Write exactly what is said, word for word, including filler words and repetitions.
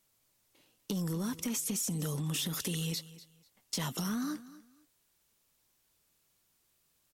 İnqilab dəstəsində olmuşuq deyir. Cavab